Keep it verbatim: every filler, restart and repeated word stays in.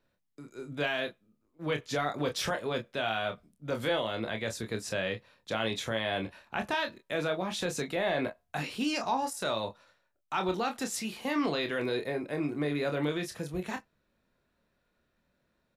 that with John with Tra- with uh, the villain, I guess we could say, Johnny Tran. I thought as I watched this again, uh, he also, I would love to see him later in the in, in maybe other movies, because we got